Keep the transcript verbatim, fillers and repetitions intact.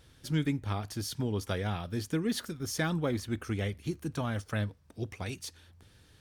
moving parts as small as they are, there's the risk that the sound waves we create hit the diaphragm or plate,